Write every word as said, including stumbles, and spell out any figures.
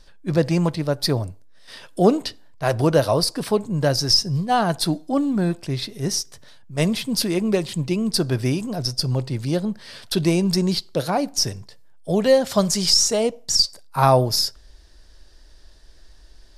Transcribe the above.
über Demotivation. Und da wurde herausgefunden, dass es nahezu unmöglich ist, Menschen zu irgendwelchen Dingen zu bewegen, also zu motivieren, zu denen sie nicht bereit sind oder von sich selbst aus